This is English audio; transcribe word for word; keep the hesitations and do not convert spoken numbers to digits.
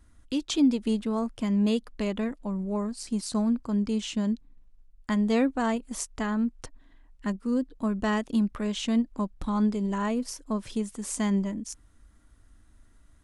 Each individual can make better or worse his own condition and thereby stamp a good or bad impression upon the lives of his descendants.